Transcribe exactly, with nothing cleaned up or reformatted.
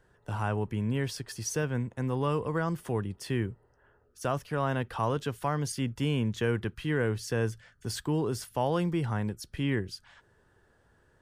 The high will be near sixty-seven and the low around forty-two. South Carolina College of Pharmacy Dean Joe DiPiero says the school is falling behind its peers.